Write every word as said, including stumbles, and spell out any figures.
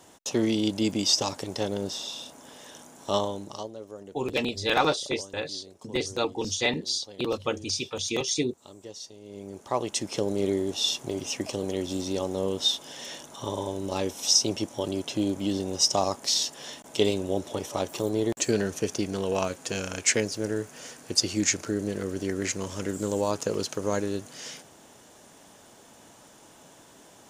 three D B stock antennas. Um, I'll never end up Organitzarà les festes des del consens i la participació ciutadana. I'm guessing probably two kilometers, maybe three kilometers easy on those. Um, I've seen people on YouTube using the stocks getting one point five kilometer, two hundred fifty milliwatt uh, transmitter. It's a huge improvement over the original one hundred milliwatt that was provided.